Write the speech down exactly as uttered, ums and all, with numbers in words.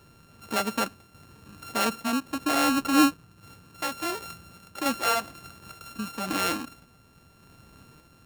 Ich glaube, ich habe zwei Tanzbefeuer bekommen. Okay. Tschüss. Bis dann.